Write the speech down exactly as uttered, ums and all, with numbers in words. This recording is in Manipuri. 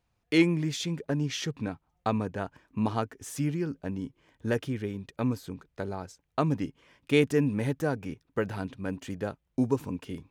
ꯏꯪ ꯂꯤꯁꯤꯡ ꯑꯅꯤ ꯁꯨꯞꯅ ꯑꯃꯗ ꯃꯍꯥꯛ ꯁꯤꯔꯤꯌꯦꯜ ꯑꯅꯤ, ꯂꯀꯤ ꯔꯦꯟ ꯑꯃꯁꯨꯡ ꯇꯂꯥꯁ ꯑꯃꯗꯤ ꯀꯦꯇꯟ ꯃꯦꯍꯇꯥꯒꯤ ꯄ꯭ꯔꯙꯥꯟ ꯃꯟꯇ꯭ꯔꯤꯗ ꯎꯕ ꯐꯪꯈꯤ꯫